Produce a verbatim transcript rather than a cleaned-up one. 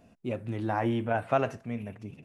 يا ابن اللعيبة، فلتت منك دي.